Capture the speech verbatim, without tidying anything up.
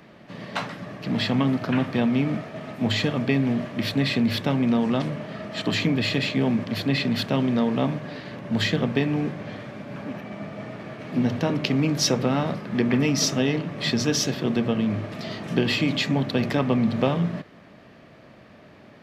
כמו שאמרנו כמה פעמים, משה רבנו לפני שנפטר מן העולם, שלושים ושש יום לפני שנפטר מן העולם, משה רבנו נתן כמין צוואה לבני ישראל, שזה ספר דברים. בראשית, שמות, ויקרא במדבר,